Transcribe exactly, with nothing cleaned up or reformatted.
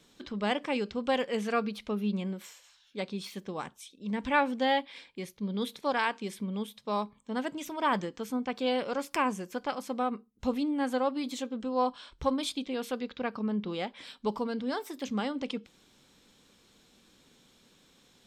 youtuberka, youtuber zrobić powinien w jakiejś sytuacji. I naprawdę jest mnóstwo rad, jest mnóstwo, to nawet nie są rady, to są takie rozkazy, co ta osoba powinna zrobić, żeby było po myśli tej osobie, która komentuje, bo komentujący też mają takie